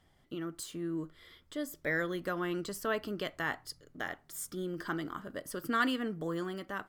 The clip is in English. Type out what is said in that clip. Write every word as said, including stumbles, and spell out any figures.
you know, to just barely going, just so I can get that that steam coming off of it. So it's not even boiling at that